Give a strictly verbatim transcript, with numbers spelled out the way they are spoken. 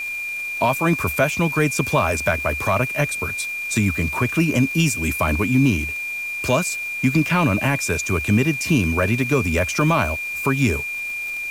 Offering professional-grade supplies backed by product experts so you can quickly and easily find what you need. Plus, you can count on access to a committed team ready to go the extra mile for you.